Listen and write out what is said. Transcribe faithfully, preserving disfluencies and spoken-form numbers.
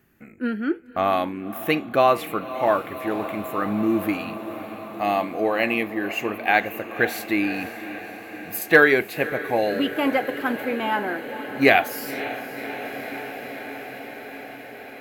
Mm-hmm. Um, think Gosford Park if you're looking for a movie, um, or any of your sort of Agatha Christie, stereotypical... Weekend at the Country Manor. Yes.